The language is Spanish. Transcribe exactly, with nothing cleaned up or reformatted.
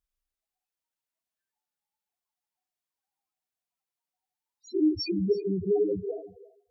Sí, sí, sí, sí, sí, sí.